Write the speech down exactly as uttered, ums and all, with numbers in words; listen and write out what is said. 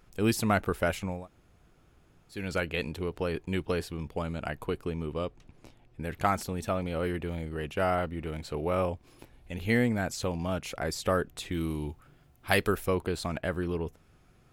at least in my professional life, as soon as I get into a place, new place of employment, I quickly move up. And they're constantly telling me, oh, you're doing a great job, you're doing so well. And hearing that so much, I start to hyper-focus on every little thing.